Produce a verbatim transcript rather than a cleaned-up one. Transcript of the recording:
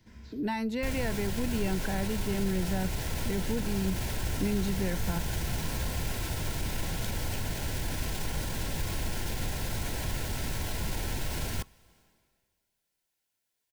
Nigeria ɓe fuɗi Yankari Game Reserve, ɓe fuɗi Minjibir Park.